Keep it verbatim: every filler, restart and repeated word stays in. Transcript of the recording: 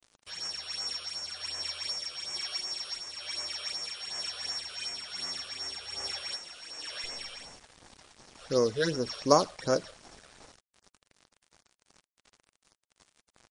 So here's a slot cut.